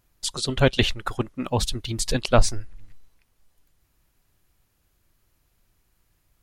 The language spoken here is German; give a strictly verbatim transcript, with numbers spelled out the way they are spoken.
aus gesundheitlichen Gründen aus dem Dienst entlassen.